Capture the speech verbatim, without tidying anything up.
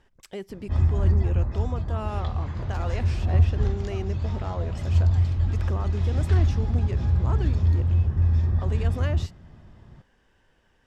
Я собі купила Нір Автомата, але я ще, ще на неї не пограла, я все ще відкладую. Я не знаю, чому я відкладую її, але я, знаєш,